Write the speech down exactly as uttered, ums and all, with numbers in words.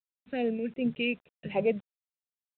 مثلا المولتن كيك الحاجات دي.